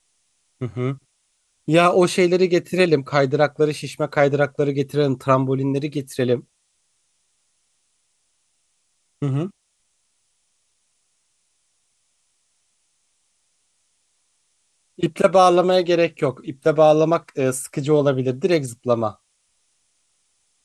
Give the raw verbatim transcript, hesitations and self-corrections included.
Hı hı. Ya o şeyleri getirelim. Kaydırakları, şişme kaydırakları getirelim. Trambolinleri getirelim. Hı hı. İple bağlamaya gerek yok. İple bağlamak e, sıkıcı olabilir. Direkt zıplama.